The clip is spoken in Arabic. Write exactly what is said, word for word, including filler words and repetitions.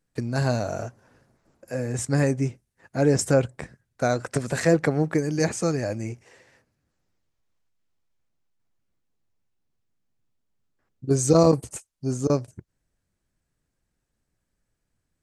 انها آه، اسمها ايه دي، اريا ستارك. تع- كنت متخيل كان ممكن ايه اللي يحصل يعني. بالظبط بالظبط.